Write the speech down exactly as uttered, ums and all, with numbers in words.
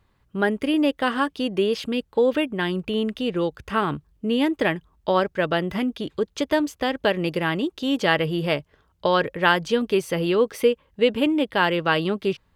मंत्री ने कहा कि देश में कोविड नाइनटीन की रोकथाम, नियंत्रण और प्रबंधन की उच्चतम स्तर पर निगरानी की जा रही है और राज्यों के सहयोग से विभिन्न कार्रवाईयों की